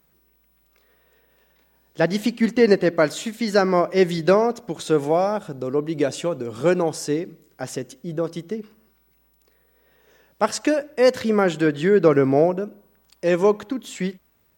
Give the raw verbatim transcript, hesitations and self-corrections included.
La difficulté n'était pas suffisamment évidente pour se voir dans l'obligation de renoncer à cette identité. Parce que être image de Dieu dans le monde évoque tout de suite